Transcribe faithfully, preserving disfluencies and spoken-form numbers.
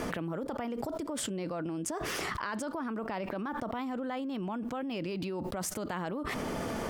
कार्यक्रमहरू तपाईले कतिको सुन्ने गर्नुहुन्छ? आजको हाम्रो कार्यक्रममा तपाईहरुलाई नै मनपर्ने रेडियो प्रस्तोताहरू